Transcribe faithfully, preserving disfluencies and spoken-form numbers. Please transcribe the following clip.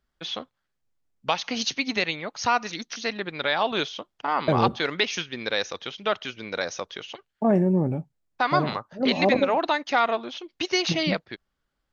alıyorsun. Başka hiçbir giderin yok. Sadece üç yüz elli bin liraya alıyorsun. Tamam mı? Evet. Atıyorum beş yüz bin liraya satıyorsun. dört yüz bin liraya satıyorsun. Aynen öyle. Tamam Yani mı? ama elli bin lira araba. oradan kâr alıyorsun. Bir de Hı şey hı. yapıyor.